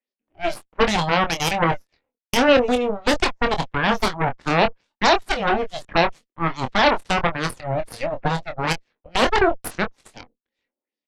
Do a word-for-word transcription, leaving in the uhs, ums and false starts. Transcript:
is pretty alarming anyway. And then when you look at some of the girls that were caught, most of the allergy coach, or if I was someone asking what you were black and white, nobody touched them.